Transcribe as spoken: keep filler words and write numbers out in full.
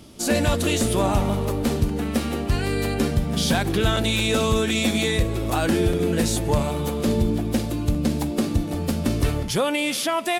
C'est notre histoire. Chaque lundi, Olivier rallume l'espoir. Johnny chantait